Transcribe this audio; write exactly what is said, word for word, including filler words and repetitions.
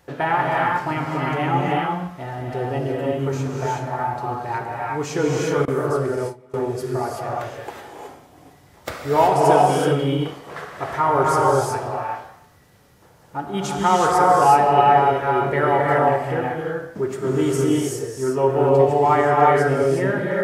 back and clamp them down, down and uh, then you can push them back onto the back. We'll show you further as we go through this project. You also need a power supply. On each power supply, we have a barrel connector, which releases your low voltage wire goes in here.